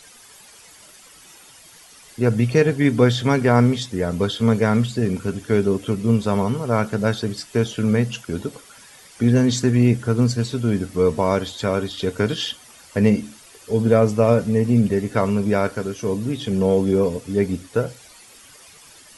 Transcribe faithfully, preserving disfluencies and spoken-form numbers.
Ya bir kere bir başıma gelmişti yani başıma gelmiş dedim Kadıköy'de oturduğum zamanlar arkadaşla bisiklet sürmeye çıkıyorduk. Birden işte bir kadın sesi duyduk böyle bağırış çağırış yakarış. Hani o biraz daha ne diyeyim delikanlı bir arkadaş olduğu için ne oluyor ya gitti.